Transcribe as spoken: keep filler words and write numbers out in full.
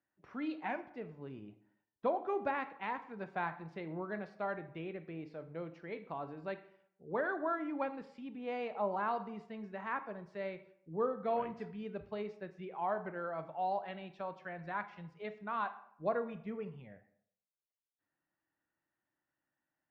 preemptively. Don't go back after the fact and say, we're going to start a database of no trade clauses. Like, where were you when the C B A allowed these things to happen and say, we're going right. to be the place that's the arbiter of all N H L transactions? If not, what are we doing here?